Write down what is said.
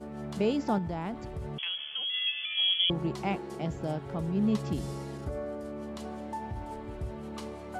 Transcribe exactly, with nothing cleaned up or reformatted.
Based on that, we react as a community.